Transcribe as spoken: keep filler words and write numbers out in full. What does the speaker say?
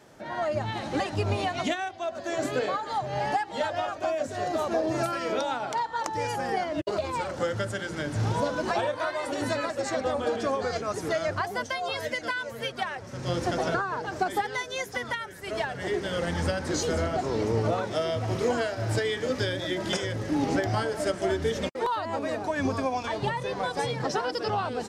Є баптисти! Є баптисти! Яка це різниця? А яка різниця? А сатаністи там сидять! Сатаністи там сидять! По-друге, це є люди, які займаються політичною... А ви якою мотивованою роботою займаєтеся? А що ви тут робите?